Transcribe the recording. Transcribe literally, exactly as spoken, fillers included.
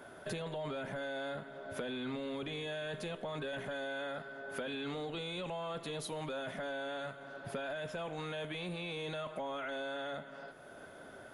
ضبحا فالموريات قدحا فالمغيرات صبحا فأثرن به نقعا